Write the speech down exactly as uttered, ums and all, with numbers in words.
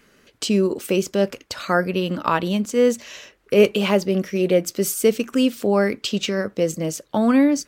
to Facebook targeting audiences. It has been created specifically for teacher business owners.